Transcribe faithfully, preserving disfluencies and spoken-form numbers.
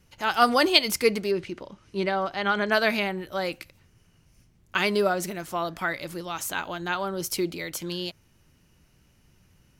On one hand, it's good to be with people, you know, and on another hand, like, I knew I was going to fall apart if we lost that one. That one was too dear to me.